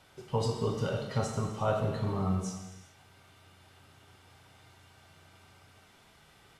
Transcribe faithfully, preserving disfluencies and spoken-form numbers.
It's possible to add custom Python commands.